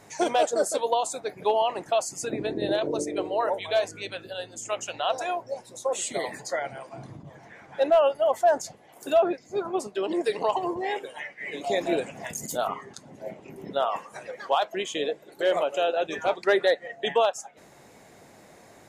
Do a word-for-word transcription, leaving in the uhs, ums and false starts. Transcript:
Can you imagine the civil lawsuit that can go on and cost the city of Indianapolis even more if you guys gave it an instruction not to? Yeah, it's a sort of shit. Crying out loud. And no, no offense, the dog wasn't doing anything wrong, man. You can't do that. No. No. Well, I appreciate it very much. I, I do. Have a great day. Be blessed.